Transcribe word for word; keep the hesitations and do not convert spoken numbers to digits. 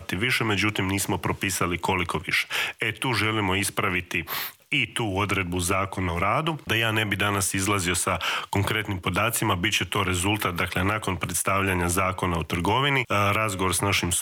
više, međutim nismo propisali koliko više. E tu želimo ispraviti i tu odredbu Zakona o radu, da ja ne bi danas izlazio sa konkretnim podacima, bit će to rezultat, dakle nakon predstavljanja Zakona o trgovini, razgovor s našim